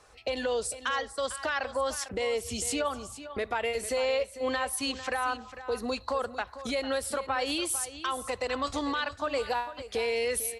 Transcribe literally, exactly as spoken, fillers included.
en los altos cargos de decisión. Me parece una cifra pues muy corta. Y en nuestro país, aunque tenemos un marco legal que es